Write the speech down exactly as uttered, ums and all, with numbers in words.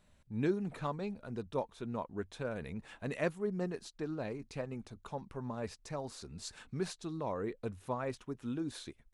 Noon coming and the doctor not returning, and every minute's delay tending to compromise Tellson's, Mister Lorry advised with Lucy.